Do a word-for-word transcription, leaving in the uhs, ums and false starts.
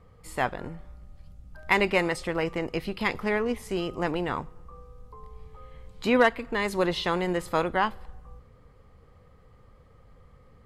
seven. And again, Mister Lathan, if you can't clearly see, let me know. Do you recognize what is shown in this photograph?